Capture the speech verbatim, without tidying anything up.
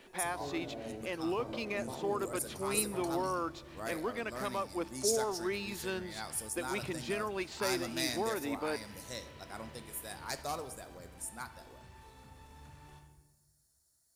passage and looking at sort of between the words, and we're going to come up with four reasons that we can generally say that he's worthy. But I am the head. Like, I don't think it's that. I thought it was that way, but it's not that way.